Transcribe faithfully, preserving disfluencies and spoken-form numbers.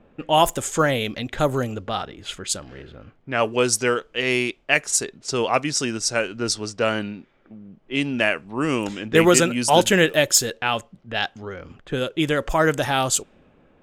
off the frame and covering the bodies for some reason. Now, was there a exit? So obviously this ha- this was done in that room, and there was an alternate the... exit out that room to either a part of the house